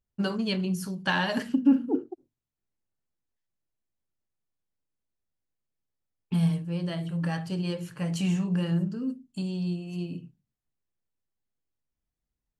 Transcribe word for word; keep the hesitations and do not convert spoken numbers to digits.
Não ia me insultar. É verdade, o gato ele ia ficar te julgando e